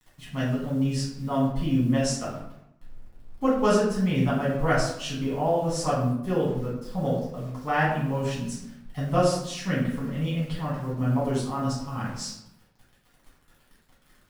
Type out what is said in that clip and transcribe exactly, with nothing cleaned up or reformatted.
which might look non-piu messed up. What was it to me that my breast should be all of a sudden filled with a tumult of glad emotions, and thus shrink from any encounter with my mother's honest eyes?